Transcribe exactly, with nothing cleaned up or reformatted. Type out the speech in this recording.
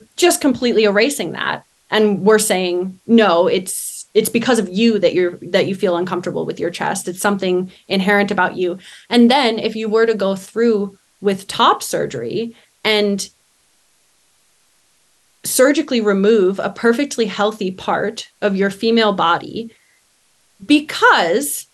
just completely erasing that. And we're saying, no, it's it's because of you that you're that you feel uncomfortable with your chest. It's something inherent about you. And then if you were to go through with top surgery and surgically remove a perfectly healthy part of your female body because